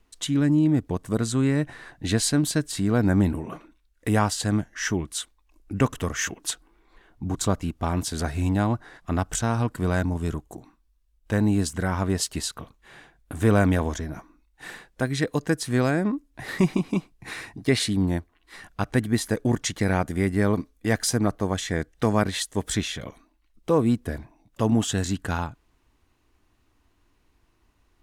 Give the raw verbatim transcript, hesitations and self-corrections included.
Cílení mi potvrzuje, že jsem se cíle neminul. Já jsem Schulz, doktor Schulz. Buclatý pán se zahýňal a napřáhl k Vilémovi ruku. Ten ji zdráhavě stiskl. Vilém Javořina. Takže otec Vilém? Těší mě. A teď byste určitě rád věděl, jak jsem na to vaše tovarištvo přišel. To víte, tomu se říká